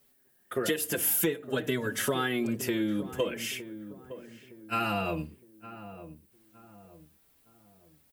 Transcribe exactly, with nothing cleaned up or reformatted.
Correct. Just to fit what they were trying to push. Um,